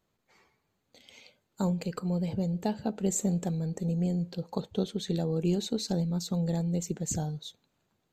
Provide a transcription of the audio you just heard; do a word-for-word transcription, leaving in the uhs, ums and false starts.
Aunque como desventaja presentan mantenimientos costosos y laboriosos, además son grandes y pesados.